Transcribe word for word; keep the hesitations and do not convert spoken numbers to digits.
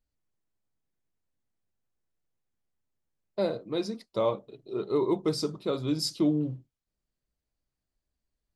É, mas é que tá. Eu, eu percebo que às vezes que eu